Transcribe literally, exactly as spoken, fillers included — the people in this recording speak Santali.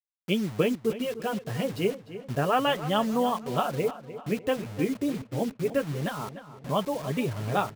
ᱤᱧ ᱵᱟᱹᱧ ᱯᱟᱹᱛᱭᱟᱹᱜ ᱠᱟᱱ ᱛᱟᱦᱮᱸ ᱡᱮ ᱫᱟᱞᱟᱞᱟᱜ ᱧᱟᱢ ᱱᱚᱣᱟ ᱚᱲᱟᱜ ᱨᱮ ᱢᱤᱫᱴᱟᱝ ᱵᱤल्ᱴ ᱤᱱ ᱦᱳᱢ ᱛᱷᱤᱭᱮᱴᱟᱨ ᱢᱮᱱᱟᱜᱼᱟ ᱾ ᱱᱚᱣᱟ ᱫᱚ ᱟᱹᱰᱤ ᱦᱟᱦᱟᱲᱟᱜ !